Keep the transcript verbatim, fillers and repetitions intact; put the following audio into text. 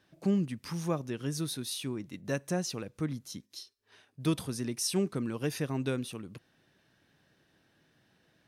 compte du pouvoir des réseaux sociaux et des datas sur la politique. D'autres élections, comme le référendum sur le